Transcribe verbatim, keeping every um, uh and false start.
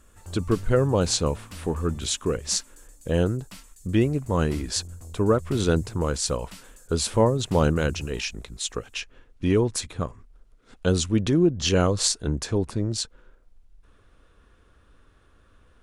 to prepare myself for her disgrace, and, being at my ease, to represent to myself, as far as my imagination can stretch, the ill to come, as we do at jousts and tiltings,